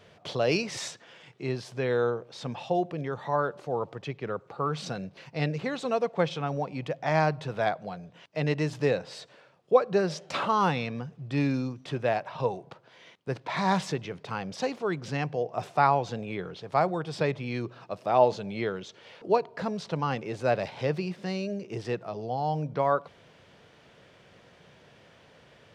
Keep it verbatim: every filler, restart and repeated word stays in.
place? Is there some hope in your heart for a particular person? And here's another question I want you to add to that one, and it is this. What does time do to that hope? The passage of time. Say, for example, a thousand years. If I were to say to you a thousand years, what comes to mind? Is that a heavy thing? Is it a long, dark